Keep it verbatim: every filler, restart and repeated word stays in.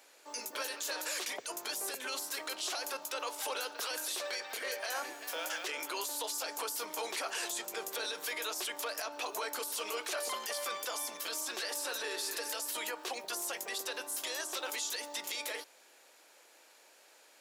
Klingt ein bisschen lustig und scheitert dann auf hundertdreißig B P M. Ingos auf Sidequest im Bunker, schiebt ne Welle wegen das Streak, weil er paar Wacos zu null klatscht. Und ich find das ein bisschen lächerlich, denn dass du hier Punkte zeigt nicht deine Skills, sondern wie schlecht die Liga